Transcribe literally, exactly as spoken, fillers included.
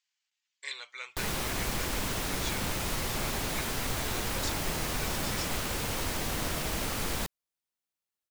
En la planta inferior de la construcción,